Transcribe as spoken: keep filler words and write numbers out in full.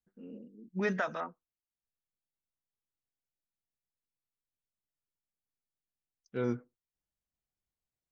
ừ, nguyên tập không? Ừ.